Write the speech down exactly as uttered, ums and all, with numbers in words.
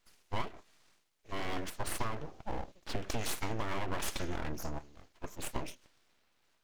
Ve e, sosyalde o Türkiye İşleri bayağı baskın aynı zamanda profesör.